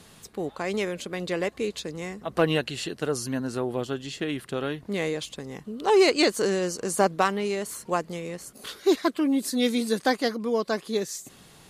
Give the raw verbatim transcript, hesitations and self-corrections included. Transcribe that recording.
spółka i nie wiem, czy będzie lepiej, czy nie. A pani jakieś teraz zmiany zauważa dzisiaj i wczoraj? Nie, jeszcze nie. No je, jest, zadbany jest, ładnie jest. Ja tu nic nie widzę, tak jak było, tak jest.